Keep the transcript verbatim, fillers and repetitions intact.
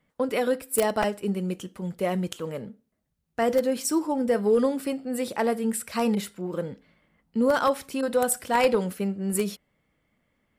und er rückt sehr bald in den Mittelpunkt der Ermittlungen. Bei der Durchsuchung der Wohnung finden sich allerdings keine Spuren. Nur auf Theodors Kleidung finden sich